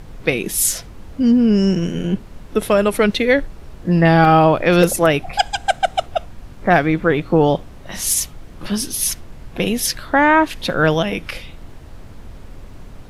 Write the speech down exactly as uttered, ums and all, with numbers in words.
base. Hmm. The Final Frontier? No, it was like... that'd be pretty cool. Was it spacecraft or like...